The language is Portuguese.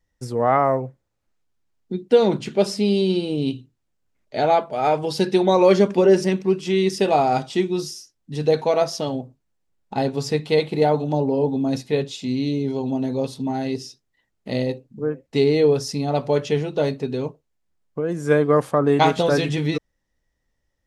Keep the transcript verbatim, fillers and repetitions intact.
visual. Então, tipo assim, ela, a- você tem uma loja, por exemplo, de, sei lá, artigos de decoração. Aí você quer criar alguma logo mais criativa, um negócio mais é, Poi- teu, assim, ela pode te ajudar, entendeu? Pois é, igual eu falei, Cartãozinho identidade de visita.